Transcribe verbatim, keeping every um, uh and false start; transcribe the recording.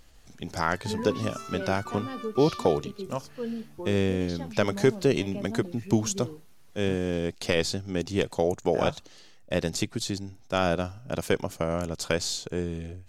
en pakke som den her, men der er kun otte kort i. Øh, da man købte en, man købte en booster øh, kasse med de her kort, hvor ja. at, at Antiquities'en, der er der, er der femogfyrre eller tres øh,